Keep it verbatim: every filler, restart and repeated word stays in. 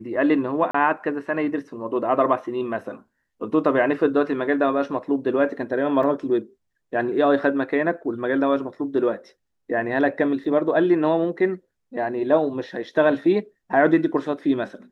دي قال لي ان هو قعد كذا سنه يدرس في الموضوع ده، قعد اربع سنين مثلا. قلت له طب يعني افرض دلوقتي المجال ده ما بقاش مطلوب دلوقتي، كان تقريبا برمجه الويب، يعني الاي اي خد مكانك والمجال ده ما بقاش مطلوب دلوقتي، يعني هل هتكمل فيه برضه؟ قال لي ان هو ممكن يعني لو مش هيشتغل فيه هيقعد يدي كورسات فيه مثلا.